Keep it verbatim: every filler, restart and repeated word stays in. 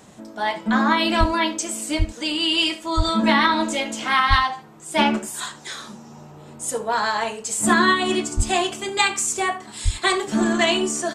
But I don't like to simply fool around and have sex. No. So I decided to take the next step and place a